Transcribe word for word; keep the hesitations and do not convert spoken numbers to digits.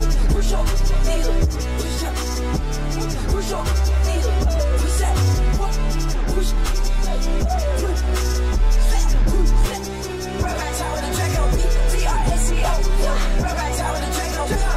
Push up, nigga, push up, push up, nigga, push that, push, push, push, push, right back time with the Draco, B, D R S C O, right back time with the Draco.